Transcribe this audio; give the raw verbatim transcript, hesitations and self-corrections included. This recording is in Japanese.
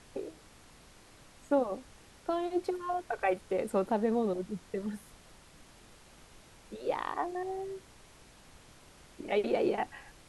そう。こんにちはとか言って、そう、食べ物を売ってます。いやー、いやいやいや、